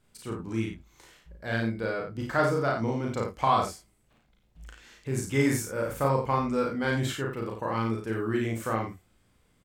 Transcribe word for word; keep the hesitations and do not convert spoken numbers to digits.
sort of bleed. And uh, because of that moment of pause, his gaze uh, fell upon the manuscript of the Quran that they were reading from.